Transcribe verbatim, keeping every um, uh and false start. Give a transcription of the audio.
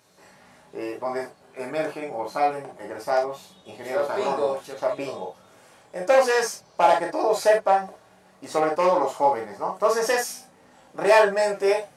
eh, donde emergen o salen egresados ingenieros agrónomos, Chapingo. Entonces, para que todos sepan, y sobre todo los jóvenes, ¿no? Entonces es realmente